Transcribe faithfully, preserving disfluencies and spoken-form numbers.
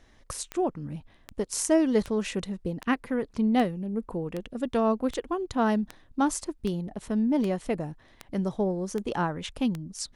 Extraordinary that so little should have been accurately known and recorded of a dog which at one time must have been a familiar figure in the halls of the Irish kings.